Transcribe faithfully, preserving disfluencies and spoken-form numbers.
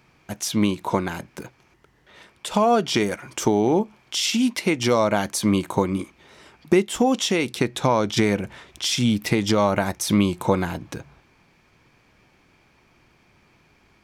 می کند. تاجر، تو چی تجارت می کنی؟ به تو چه که تاجر چی تجارت می کند؟